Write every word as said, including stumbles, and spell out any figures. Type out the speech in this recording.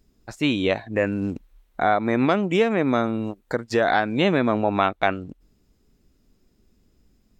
Pasti ya, dan uh, memang dia memang kerjaannya memang memakan